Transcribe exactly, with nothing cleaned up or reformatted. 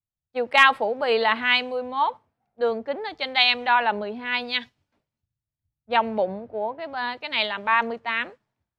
Chiều cao phủ bì là hai mươi mốt, đường kính ở trên đây em đo là mười hai nha. Vòng bụng của cái cái này là ba mươi tám.